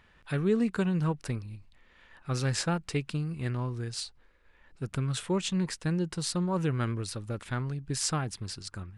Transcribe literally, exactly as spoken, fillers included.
I really couldn't help thinking, as I sat taking in all this, that the misfortune extended to some other members of that family besides Missus Gummy.